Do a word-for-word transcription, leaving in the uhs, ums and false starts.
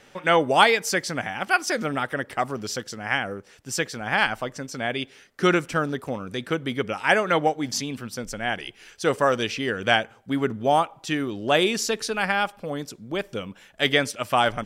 don't know why it's six and a half. Not to say they're not going to cover the six and a half. Or the six and a half, like Cincinnati could have turned the corner. They could be good, but I don't know what we've seen from Cincinnati so far this year that we would want to lay six and a half points with them against a five hundred